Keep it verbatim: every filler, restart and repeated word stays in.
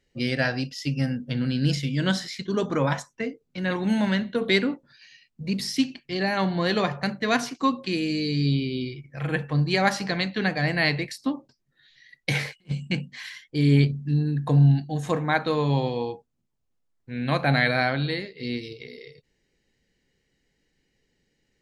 que era DeepSeek en, en un inicio. Yo no sé si tú lo probaste en algún momento, pero DeepSeek era un modelo bastante básico que respondía básicamente a una cadena de texto eh, con un formato no tan agradable. eh,